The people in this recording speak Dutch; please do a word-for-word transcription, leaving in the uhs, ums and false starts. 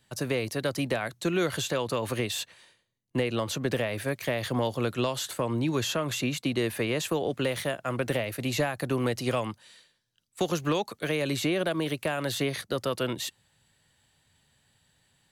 laten weten dat hij daar teleurgesteld over is. Nederlandse bedrijven krijgen mogelijk last van nieuwe sancties die de V S wil opleggen aan bedrijven die zaken doen met Iran. Volgens Blok realiseren de Amerikanen zich dat dat een